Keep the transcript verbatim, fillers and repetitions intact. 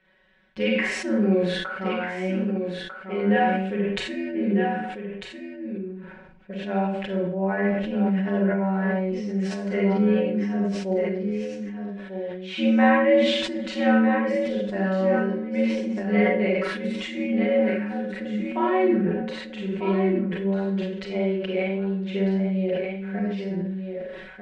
Dixon was crying, was crying enough for two, enough for two. But after wiping her eyes and steadying her voice, she managed to tell Mister Bell that Missus Lennox was too near her confinement to be able to undertake any journey at present.